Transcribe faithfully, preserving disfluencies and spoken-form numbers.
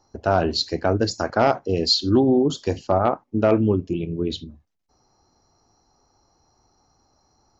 detalls que cal destacar és l'ús que fa del multilingüisme.